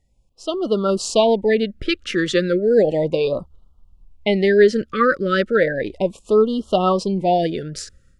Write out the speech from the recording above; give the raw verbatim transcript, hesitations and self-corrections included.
Some of the most celebrated pictures in the world are there, and there is an art library of thirty thousand volumes